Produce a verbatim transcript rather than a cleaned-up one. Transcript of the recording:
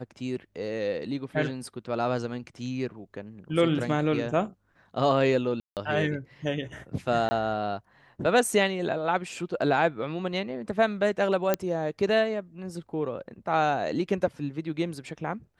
كتير. ليج اوف حلو. ليجندز كنت بلعبها زمان كتير، وكان وصلت لول رانك اسمها لول فيها. صح؟ اه هي لول، اه هي دي. ايوه هي. ف فبس يعني الالعاب الشوط الالعاب عموما، يعني انت فاهم، بقيت اغلب وقتي يا كده يا بننزل كوره. انت ع- ليك انت في الفيديو جيمز بشكل عام؟